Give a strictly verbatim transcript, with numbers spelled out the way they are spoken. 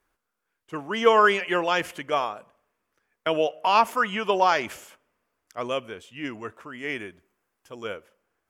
to reorient your life to God, and will offer you the life. I love this. You were created to live.